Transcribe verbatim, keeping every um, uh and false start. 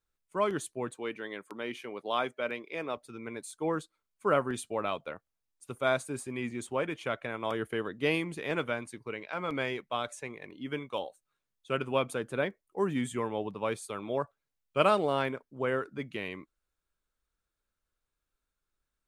for all your sports wagering information with live betting and up-to-the-minute scores for every sport out there. It's the fastest and easiest way to check in on all your favorite games and events, including M M A, boxing, and even golf. So head to the website today or use your mobile device to learn more. Bet online, where the game